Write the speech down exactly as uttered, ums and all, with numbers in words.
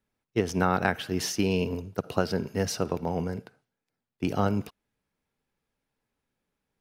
is not actually seeing the pleasantness of a moment, the unpleasant.